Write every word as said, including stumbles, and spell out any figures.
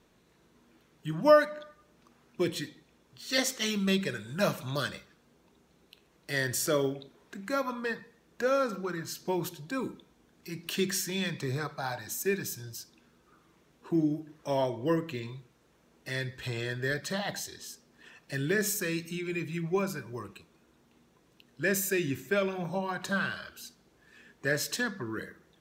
You work, but you just ain't making enough money. And so the government does what it's supposed to do. It kicks in to help out its citizens who are working and paying their taxes. And let's say even if you wasn't working, let's say you fell on hard times, that's temporary.